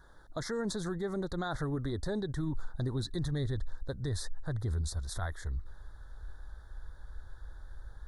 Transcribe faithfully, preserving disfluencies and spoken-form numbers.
Assurances were given that the matter would be attended to, and it was intimated that this had given satisfaction.